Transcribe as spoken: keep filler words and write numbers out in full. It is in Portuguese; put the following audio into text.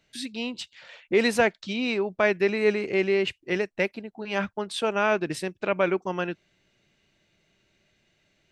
o seguinte, eles aqui, o pai dele, ele, ele, é, ele é técnico em ar-condicionado, ele sempre trabalhou com a manutenção